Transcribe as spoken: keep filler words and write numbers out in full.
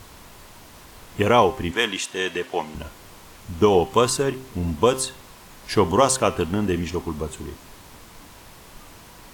Era o priveliște de pomină. Două păsări, un băț și o broască atârnând de mijlocul bățului.